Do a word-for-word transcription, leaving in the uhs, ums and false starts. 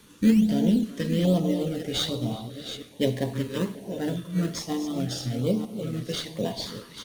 L'Antoni tenia la meva mateixa edat i al cap de poc vàrem començar a anar a La Salle a la mateixa classe.